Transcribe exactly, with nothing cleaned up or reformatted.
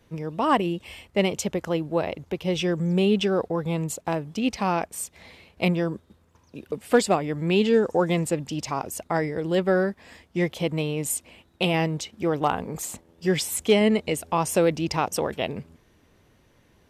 your body than it typically would, because your major organs of detox and your, first of all, your major organs of detox are your liver, your kidneys, and your lungs. Your skin is also a detox organ.